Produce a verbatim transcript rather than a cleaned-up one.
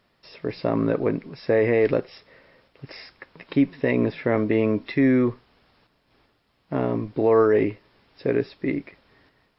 For some that would say, hey, let's let's keep things from being too um, blurry, so to speak.